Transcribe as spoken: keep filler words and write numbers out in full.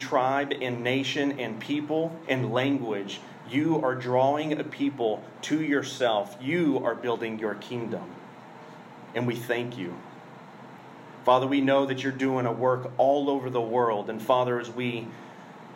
tribe and nation and people and language. You are drawing a people to yourself. You are building your kingdom. And we thank you. Father, we know that you're doing a work all over the world. And Father, as we